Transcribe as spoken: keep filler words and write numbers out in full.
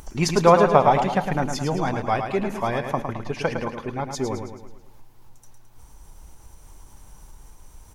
Dies bedeutet bei reichlicher Finanzierung eine weitgehende Freiheit von politischer Indoktrination.